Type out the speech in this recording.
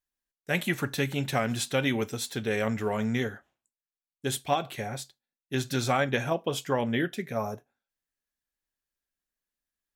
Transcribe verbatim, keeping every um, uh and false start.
Thank you for taking time to study with us today on Drawing Near. This podcast is designed to help us draw near to God